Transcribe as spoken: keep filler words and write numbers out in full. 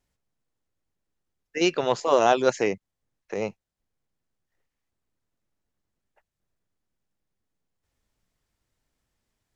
Sí, como soda, algo así. Sí.